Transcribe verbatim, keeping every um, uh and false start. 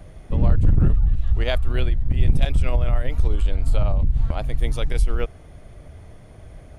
the larger group, we have to really be intentional in our inclusion. So I think things like this are really